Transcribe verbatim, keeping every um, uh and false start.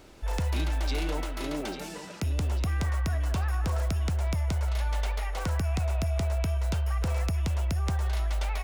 D J Opus.